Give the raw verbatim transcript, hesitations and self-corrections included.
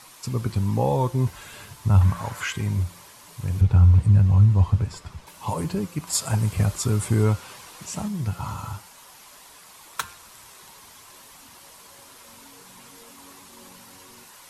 Das aber bitte morgen nach dem Aufstehen, wenn du dann in der neuen Woche bist. Heute gibt's eine Kerze für Sandra.